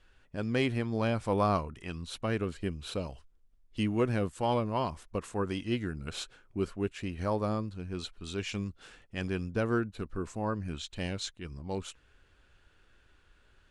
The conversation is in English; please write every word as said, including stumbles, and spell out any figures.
and made him laugh aloud in spite of himself. He would have fallen off but for the eagerness with which he held on to his position and endeavored to perform his task in the most